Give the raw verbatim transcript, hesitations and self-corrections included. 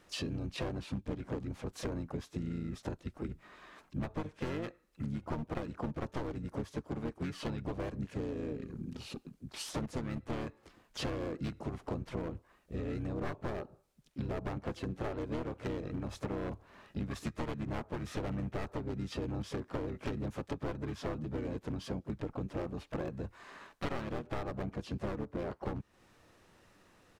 c- non c'è nessun pericolo di inflazione in questi stati qui, ma perché gli compra- i compratori di queste curve qui sono i governi che sostanzialmente c'è il curve control, e in Europa la banca centrale, è vero che il nostro investitore di Napoli si è lamentato che dice non si, che gli hanno fatto perdere i soldi perché ha detto non siamo qui per controllare lo spread, però in realtà la banca centrale europea com-